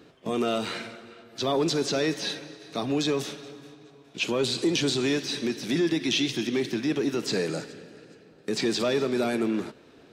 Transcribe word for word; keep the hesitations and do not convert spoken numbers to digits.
Und äh, es war unsere Zeit, Gachmusjow, ich war inspiriert mit wilden Geschichten, die möchte ich lieber erzählen. Jetzt geht es weiter mit einem